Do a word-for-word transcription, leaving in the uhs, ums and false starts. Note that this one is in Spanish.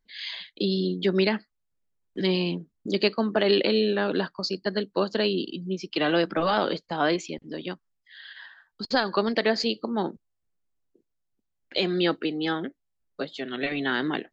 Y yo, mira, eh, yo que compré el- el- la- las cositas del postre y, y ni siquiera lo he probado, estaba diciendo yo. O sea, un comentario así como, en mi opinión, pues yo no le vi nada de malo.